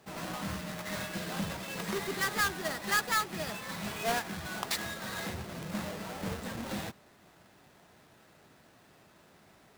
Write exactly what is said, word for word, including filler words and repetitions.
自己不要这样子，不要这样子。来。